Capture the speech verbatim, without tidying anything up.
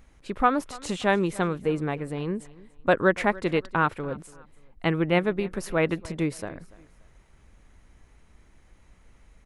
She promised to show me some of these magazines, but retracted it afterwards, and would never be persuaded to do so.